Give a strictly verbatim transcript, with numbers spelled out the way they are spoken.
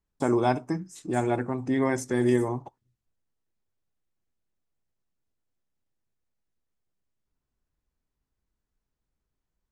saludarte y hablar contigo, este Diego.